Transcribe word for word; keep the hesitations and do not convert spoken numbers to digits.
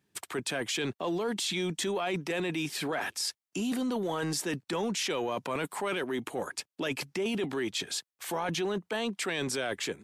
Protection alerts you to identity threats, even the ones that don't show up on a credit report, like data breaches, fraudulent bank transactions,